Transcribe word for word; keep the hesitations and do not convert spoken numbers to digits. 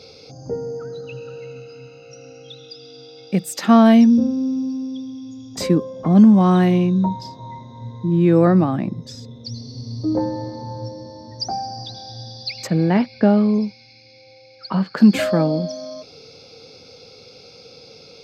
It's time to unwind your mind, to let go of control.